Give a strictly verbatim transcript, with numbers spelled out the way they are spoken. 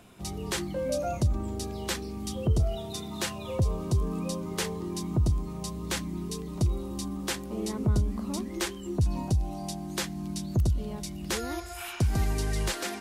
এয়া মাংস, এয়া পিঁয়াজ,